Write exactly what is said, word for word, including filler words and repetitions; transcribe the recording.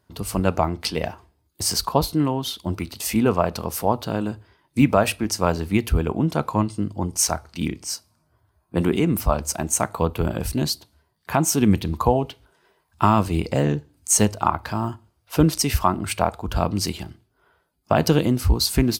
von der Bank Claire. Es ist kostenlos und bietet viele weitere Vorteile, wie beispielsweise virtuelle Unterkonten und Zack-Deals. Wenn du ebenfalls ein Zack-Konto eröffnest, kannst du dir mit dem Code A W L Z A K fünfzig Franken Startguthaben sichern. Weitere Infos findest